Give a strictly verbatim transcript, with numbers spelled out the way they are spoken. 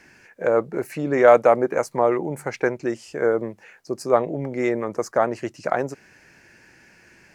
äh, viele ja damit erstmal unverständlich ähm, sozusagen umgehen und das gar nicht richtig einsetzen.